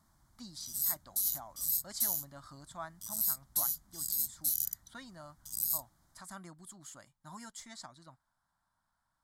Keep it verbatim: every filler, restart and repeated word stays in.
地形太陡峭了，而且我们的河川通常短又急促，所以呢，哦，常常留不住水，然后又缺少这种